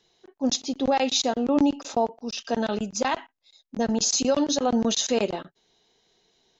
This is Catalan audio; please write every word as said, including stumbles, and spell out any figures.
constitueixen l'únic focus canalitzat d'emissions a l'atmosfera.